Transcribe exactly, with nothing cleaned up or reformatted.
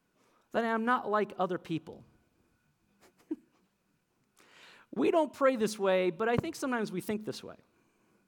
that I am not like other people. We don't pray this way, but I think sometimes we think this way.